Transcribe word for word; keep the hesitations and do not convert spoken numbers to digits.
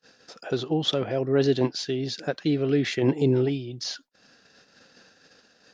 has also held residencies at Evolution in Leeds.